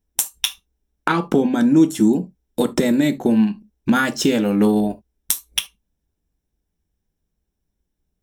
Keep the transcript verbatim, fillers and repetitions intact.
Apple ma nucu otene i kom ma acel olor.